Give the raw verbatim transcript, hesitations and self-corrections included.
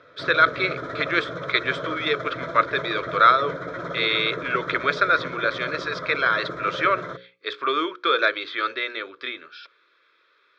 Estelar que, que, yo, que yo estudié pues como parte de mi doctorado, eh, lo que muestran las simulaciones es que la explosión es producto de la emisión de neutrinos.